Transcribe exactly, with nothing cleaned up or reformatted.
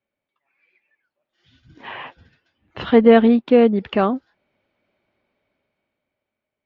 Frédéric Lipka.